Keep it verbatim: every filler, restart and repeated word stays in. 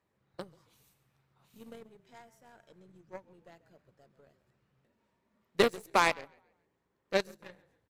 You made me pass out, and then you woke me back up with that breath. There's a spider. There's a spider.